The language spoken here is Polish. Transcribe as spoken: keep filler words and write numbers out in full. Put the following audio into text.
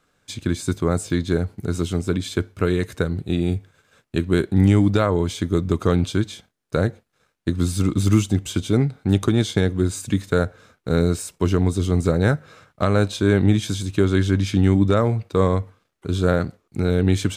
Kiedyś sytuację, gdzie zarządzaliście projektem i jakby nie udało się go dokończyć, tak? Jakby z, z różnych przyczyn, niekoniecznie jakby stricte z poziomu zarządzania, ale czy mieliście coś takiego, że jeżeli się nie udał, to że mieliście